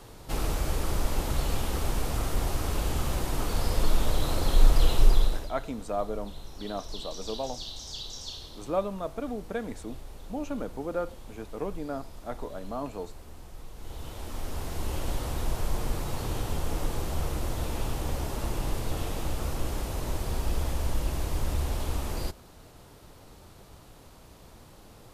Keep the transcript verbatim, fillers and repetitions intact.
Akým záverom by nás to zaväzovalo? Vzhľadom na prvú premisu môžeme povedať, že rodina, ako aj manželstvo,